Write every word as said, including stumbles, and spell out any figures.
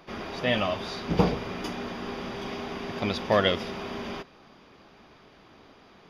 standoffs come as part of